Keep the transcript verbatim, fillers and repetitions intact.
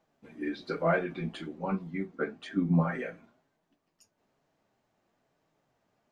is divided into one yup and two mayan.